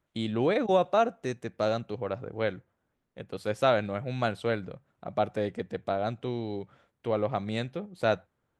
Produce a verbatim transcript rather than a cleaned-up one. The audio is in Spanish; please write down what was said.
y luego aparte te pagan tus horas de vuelo. Entonces, ¿sabes? No es un mal sueldo. Aparte de que te pagan tu, tu alojamiento, o sea,